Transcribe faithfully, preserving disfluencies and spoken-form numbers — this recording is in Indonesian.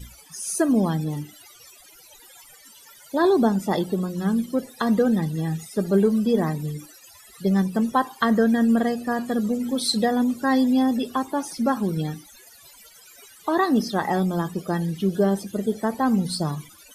semuanya. Lalu bangsa itu mengangkut adonannya sebelum diraih, dengan tempat adonan mereka terbungkus dalam kainnya di atas bahunya. Orang Israel melakukan juga seperti kata Musa,